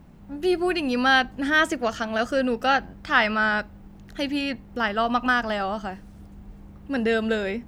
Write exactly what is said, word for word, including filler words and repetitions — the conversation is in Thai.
พี่พูดอย่างนี้มาห้าสิบกว่าครั้งแล้วคือหนูก็ถ่ายมาให้พี่หลายรอบมากๆแล้วอะค่ะเหมือนเดิมเลย